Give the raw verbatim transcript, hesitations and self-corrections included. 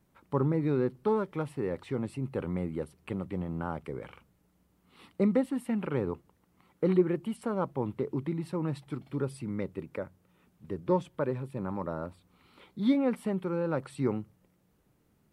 por medio de toda clase de acciones intermedias que no tienen nada que ver. En vez de ese enredo, el libretista Da Ponte utiliza una estructura simétrica de dos parejas enamoradas y en el centro de la acción